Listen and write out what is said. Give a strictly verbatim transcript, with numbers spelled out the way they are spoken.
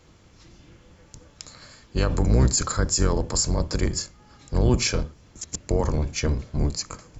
я бы мультик хотела посмотреть но лучше порно чем мультик